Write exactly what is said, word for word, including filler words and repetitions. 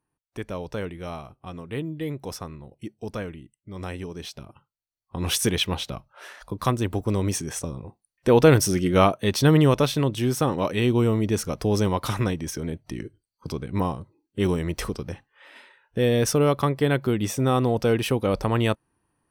出たお便りが、あの、レンレンコさんのお便りの内容でした。あの、失礼しました。これ完全に僕のミスです、ただの。で、お便りの続きが、えちなみに私のじゅうさんは英語読みですが、当然わかんないですよねっていうことで、まあ、英語読みってことで。で、それは関係なく、リスナーのお便り紹介はたまにや